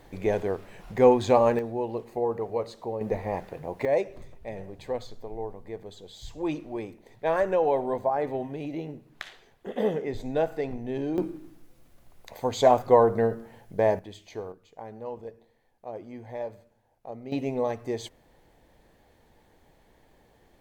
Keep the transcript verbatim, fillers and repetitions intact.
together goes on, and we'll look forward to what's going to happen, okay? And we trust that the Lord will give us a sweet week. Now, I know a revival meeting is nothing new for South Gardner Baptist Church. I know that uh, you have a meeting like this